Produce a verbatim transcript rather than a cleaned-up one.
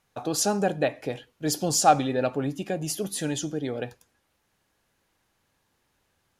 Sander Decker, responsabili della politica di istruzione superiore.